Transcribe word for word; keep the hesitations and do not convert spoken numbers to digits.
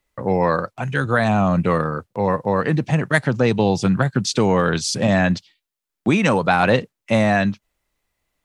or underground or or or independent record labels and record stores, and we know about it. And